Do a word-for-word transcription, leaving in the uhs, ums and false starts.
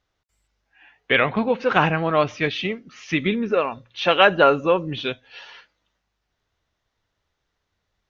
برانکو گفته قهرمان آسیا شیم سیبیل میذارم. چقدر جذاب میشه.